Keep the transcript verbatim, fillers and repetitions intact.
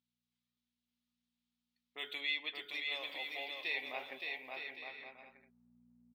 Rydw i wedi blino o bob dim ac yn dim ac yn dim ac yn dim.